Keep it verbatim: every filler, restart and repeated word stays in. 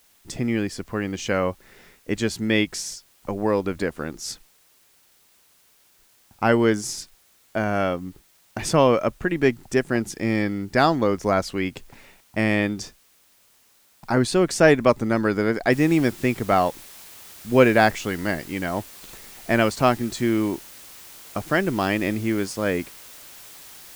continually supporting the show. It just makes a world of difference. I was, um, I saw a pretty big difference in downloads last week, and I was so excited about the number that I didn't even think about what it actually meant, you know? And I was talking to a friend of mine, and he was like,